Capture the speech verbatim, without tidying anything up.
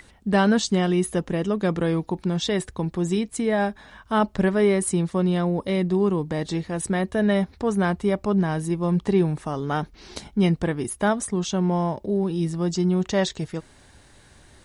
Današnja lista predloga broji ukupno šest kompozicija, a prva je simfonija u E-duru Bedžiha Smetane, poznatija pod nazivom Triumfalna. Njen prvi stav slušamo u izvođenju češke filharmonije.